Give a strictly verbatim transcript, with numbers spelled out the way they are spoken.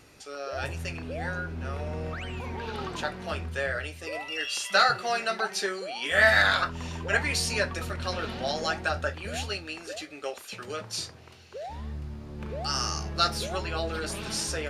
Uh, anything in here? No. Checkpoint there. Anything in here? Star coin number two. Yeah! Whenever you see a different colored wall like that, that usually means that you can go through it. Uh, that's really all there is to say